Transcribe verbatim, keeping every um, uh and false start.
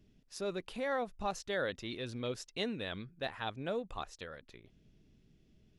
So the care of posterity is most in them that have no posterity.